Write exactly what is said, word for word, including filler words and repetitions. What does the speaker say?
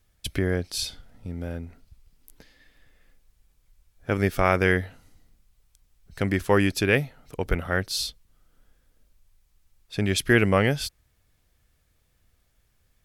Spirit. Amen. Heavenly Father, we come before you today with open hearts. Send your Spirit among us.